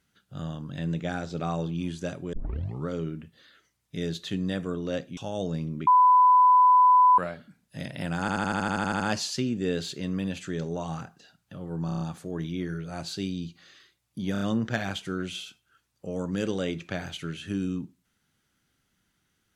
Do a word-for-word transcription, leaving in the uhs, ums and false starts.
um, and the guys that I'll use that with on the road, is to never let your calling be right. And I, I see this in ministry a lot over my forty years. I see young pastors or middle-aged pastors who